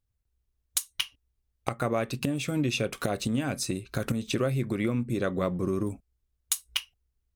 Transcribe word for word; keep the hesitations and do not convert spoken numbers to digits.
Akabaati k'enshonda ishatu ka kinyaatsi katungikirwe ahaiguru y'omupiira gwa bururu.